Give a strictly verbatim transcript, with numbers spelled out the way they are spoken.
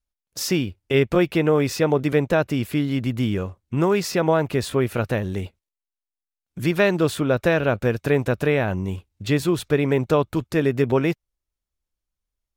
Sì, e poiché noi siamo diventati i figli di Dio, noi siamo anche suoi fratelli. Vivendo sulla terra per trentatré anni, Gesù sperimentò tutte le debolezze